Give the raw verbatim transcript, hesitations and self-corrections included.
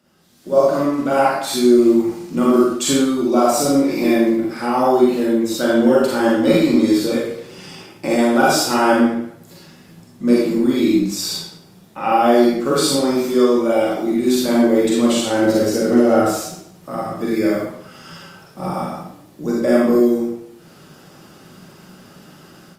Welcome back to number two lesson in how we can spend more time making music and less time making reeds. I personally feel that we do spend way too much time, as I said in my last uh, video, uh, with bamboo,